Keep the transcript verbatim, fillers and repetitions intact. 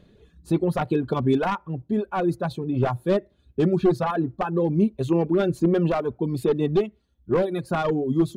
C'est comme ça qu'elle campé là, en pile arrestation déjà faite, et mouche ça, il pas dormi, et son prendre, c'est même avec commissaire Dendin, l'on ça yo